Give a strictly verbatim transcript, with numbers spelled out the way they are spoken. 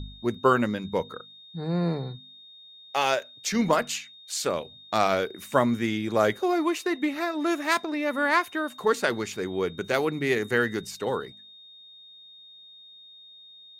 with Burnham and Booker. Mm. Uh, too much so. Uh, from the like, oh, I wish they'd be ha- live happily ever after. Of course, I wish they would, but that wouldn't be a very good story.